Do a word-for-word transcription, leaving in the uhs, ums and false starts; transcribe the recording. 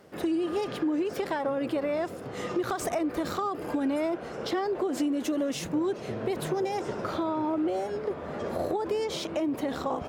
توی یک محیطی قرار گرفت، میخواست انتخاب کنه، چند گزینه جلوش بود، بتونه کامل خودش انتخاب